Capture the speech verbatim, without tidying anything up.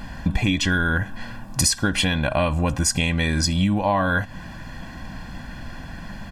pager description of what this game is. You are